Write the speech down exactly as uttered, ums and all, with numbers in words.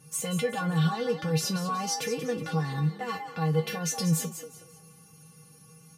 centered on a highly personalized treatment plan backed by the trust and support